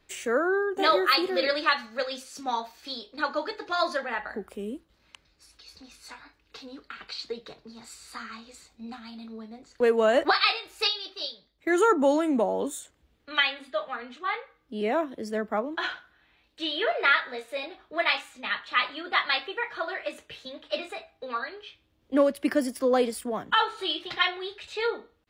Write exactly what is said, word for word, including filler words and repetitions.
Sure that No, your feet I are... literally have really small feet. Now go get the balls or whatever. Okay. Excuse me, sir. Can you actually get me a size nine in women's? Wait, what? What? I didn't say anything. Here's our bowling balls. Mine's the orange one? Yeah. Is there a problem? Uh, do you not listen when I Snapchat you that my favorite color is pink? It isn't orange? No, it's because it's the lightest one. Oh, so you think I'm weak too?